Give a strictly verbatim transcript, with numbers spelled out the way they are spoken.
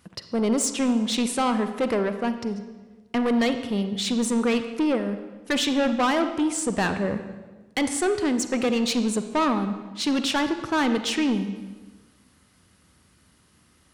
when in a stream she saw her figure reflected, and when night came she was in great fear, for she heard wild beasts about her, and sometimes forgetting she was a fawn, she would try to climb a tree.